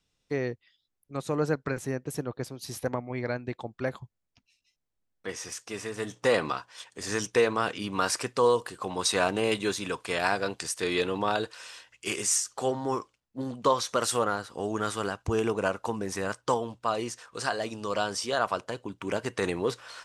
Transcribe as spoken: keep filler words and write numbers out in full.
que no solo es el presidente, sino que es un sistema muy grande y complejo. Pues es que ese es el tema, ese es el tema y más que todo que como sean ellos y lo que hagan, que esté bien o mal, es como un- dos personas o una sola puede lograr convencer a todo un país. O sea, la ignorancia, la falta de cultura que tenemos